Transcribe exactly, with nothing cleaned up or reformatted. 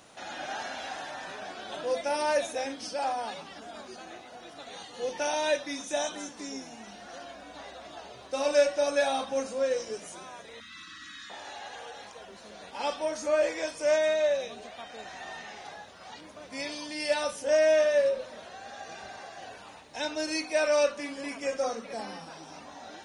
কোথায় সেন্সার, কোথায় বিচারনীতি? তলে তলে আপোষ হয়ে গেছে, আপোষ হয়ে গেছে। দিল্লি আছে, আমেরিকারও দিল্লিকে দরকার।